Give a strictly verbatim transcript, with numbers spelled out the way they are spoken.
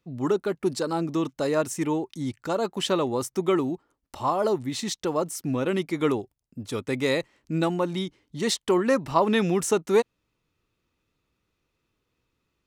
ಬುಡಕಟ್ಟು ಜನಾಂಗ್ದೋರ್ ತಯಾರ್ಸಿರೋ ಈ ಕರಕುಶಲ ವಸ್ತುಗಳು ಭಾಳ ವಿಶಿಷ್ಟವಾದ್ ಸ್ಮರಣಿಕೆಗಳು, ಜೊತೆಗೆ ನಮ್ಮಲ್ಲಿ ಎಷ್ಟೊಳ್ಳೆ ಭಾವ್ನೆ ಮೂಡ್ಸತ್ವೆ.